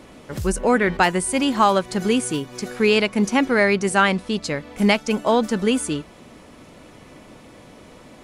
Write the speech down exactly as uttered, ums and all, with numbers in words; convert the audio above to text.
was ordered by the City Hall of Tbilisi to create a contemporary design feature connecting Old Tbilisi